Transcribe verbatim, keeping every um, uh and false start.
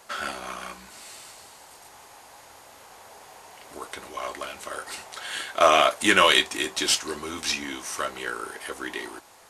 um, work in a wildland fire. Uh, you know, it, it just removes you from your everyday routine.